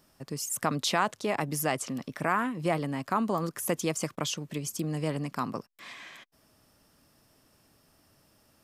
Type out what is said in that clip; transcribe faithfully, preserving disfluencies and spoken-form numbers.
То есть с Камчатки обязательно икра, вяленая камбала. Ну, кстати, я всех прошу привезти именно вяленые камбалы.